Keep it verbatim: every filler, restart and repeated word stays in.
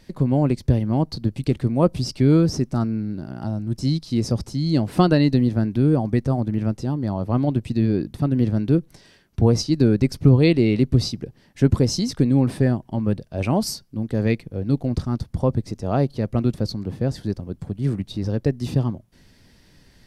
Comment on l'expérimente depuis quelques mois, puisque c'est un, un outil qui est sorti en fin d'année deux mille vingt-deux, en bêta en deux mille vingt et un, mais vraiment depuis de, fin deux mille vingt-deux, pour essayer d'explorer les, les possibles. Je précise que nous, on le fait en mode agence, donc avec euh, nos contraintes propres, et cetera, et qu'il y a plein d'autres façons de le faire. Si vous êtes en mode produit, vous l'utiliserez peut-être différemment.